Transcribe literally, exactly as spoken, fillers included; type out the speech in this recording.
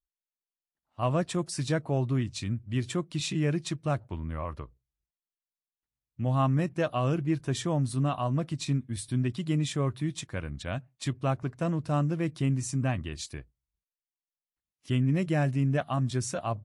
Hava çok sıcak olduğu için birçok kişi yarı çıplak bulunuyordu. Muhammed de ağır bir taşı omzuna almak için üstündeki geniş örtüyü çıkarınca, çıplaklıktan utandı ve kendisinden geçti. Kendine geldiğinde amcası Ab